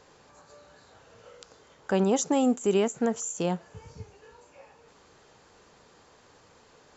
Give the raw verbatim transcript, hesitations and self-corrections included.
конечно интересно все